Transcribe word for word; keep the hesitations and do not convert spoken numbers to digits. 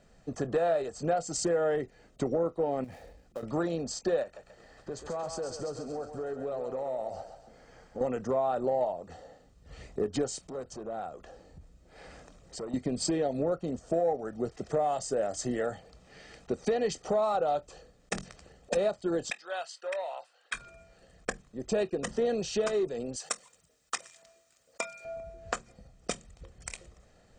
Today, it's necessary to work on a green stick. This process doesn't work very well at all on a dry log. It just splits it out. So you can see I'm working forward with the process here. The finished product, after it's dressed off, you're taking thin shavings